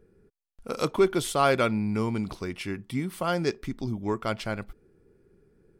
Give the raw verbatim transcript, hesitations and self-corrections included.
A quick aside on nomenclature. Do you find that people who work on China